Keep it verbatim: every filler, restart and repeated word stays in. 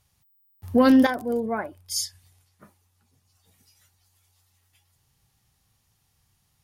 One that will write.